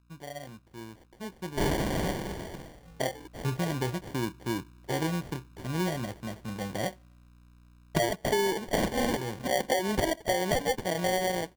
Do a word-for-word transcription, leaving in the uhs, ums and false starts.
일단 그 스트레스를 괜찮은데 혹시 그 다른 식 비밀날 말씀하시는 건가요?